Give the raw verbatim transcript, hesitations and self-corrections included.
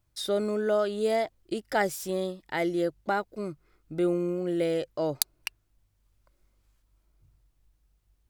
Sonu loye ikasien alie kpaku beunle'o.